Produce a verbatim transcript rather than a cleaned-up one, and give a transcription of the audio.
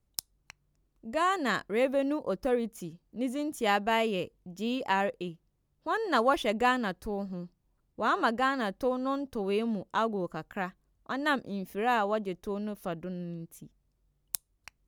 Ghana Revenue Authority ne din tiabaa yɛ G R A. Hɔn na wɔhwɛ Ghana tow ho. Wɔama Ghana tow no ntowee mu agow kakra ɔnam mfiri a wɔgye tow no fa do no nti.